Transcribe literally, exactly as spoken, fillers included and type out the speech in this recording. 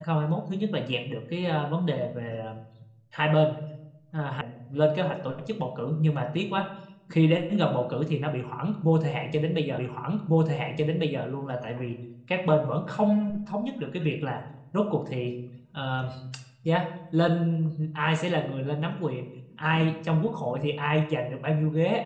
không hai mốt thứ nhất là dẹp được cái ờ, vấn đề về ờ, hai bên à, hành- lên kế hoạch tổ chức bầu cử, nhưng mà tiếc quá, khi đến gần bầu cử thì nó bị hoãn vô thời hạn cho đến bây giờ, bị hoãn vô thời hạn cho đến bây giờ luôn, là tại vì các bên vẫn không thống nhất được cái việc là rốt cuộc thì ờ, yeah, lên ai sẽ là người lên nắm quyền, ai trong quốc hội thì ai giành được bao nhiêu ghế,